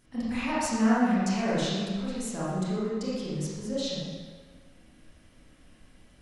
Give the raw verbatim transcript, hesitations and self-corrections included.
And perhaps now in her terror she had put herself into a ridiculous position.